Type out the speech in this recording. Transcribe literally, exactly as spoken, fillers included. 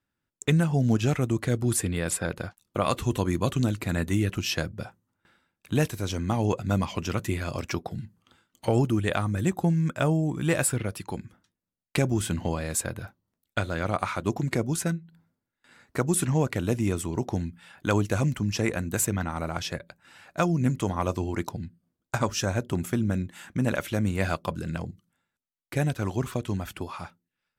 إنه مجرد كابوس يا سادة، رأته طبيبتنا الكندية الشابة. لا تتجمعوا أمام حجرتها أرجوكم، عودوا لأعمالكم أو لأسرتكم. كابوس هو يا سادة، ألا يرى أحدكم كابوسا؟ كابوس هو كالذي يزوركم لو التهمتم شيئا دسما على العشاء، أو نمتم على ظهوركم، أو شاهدتم فيلما من الأفلام إياها قبل النوم. كانت الغرفة مفتوحة،